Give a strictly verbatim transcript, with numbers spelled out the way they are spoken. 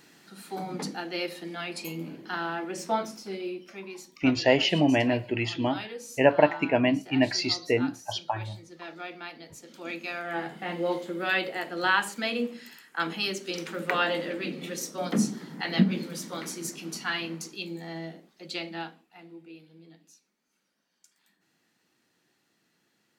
Fins a eixe moment el turisme era pràcticament inexistent a Espanya. Um, he has been provided a written response, and that written response is contained in the agenda and will be in the minutes.